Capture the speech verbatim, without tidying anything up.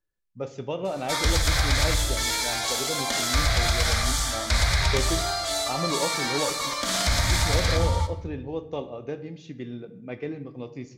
بس بره انا عايز اقول لك ممكن الناس يعني يعني تقريبا الصينيين او اليابانيين ما مش فاكر، عملوا قطر اللي هو اسمه اسمه قطر اه قطر اللي هو الطلقه ده بيمشي بالمجال المغناطيسي.